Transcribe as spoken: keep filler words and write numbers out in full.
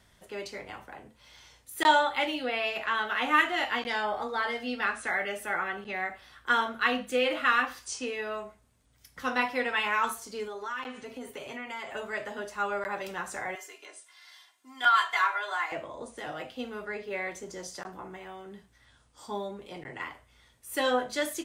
Give it to your nail friend. So anyway, um, I had to, I know a lot of you master artists are on here. Um, I did have to come back here to my house to do the live because the internet over at the hotel where we're having Master Artist Week is not that reliable. So I came over here to just jump on my own home internet. So just to